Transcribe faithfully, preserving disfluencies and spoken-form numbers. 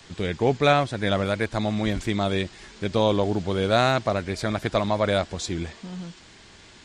de copla, o sea que la verdad que estamos muy encima de, de todos los grupos de edad para que sea una fiesta lo más variada posible. Uh-huh.